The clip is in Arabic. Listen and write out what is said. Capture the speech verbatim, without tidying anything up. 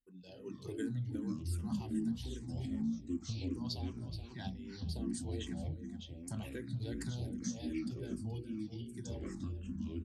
والبروجرامينج دوت الصراحه محتاج شغل كتير. الموضوع صعب يعني، صعب شويه كمان، فمحتاج مذاكره تبقى قاعد كده فاضي ليه كده